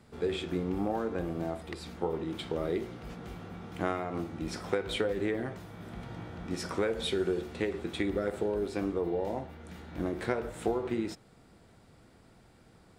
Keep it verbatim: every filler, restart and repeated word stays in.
They should be more than enough to support each light. Um, these clips right here, these clips are to take the two by fours into the wall, and I cut four pieces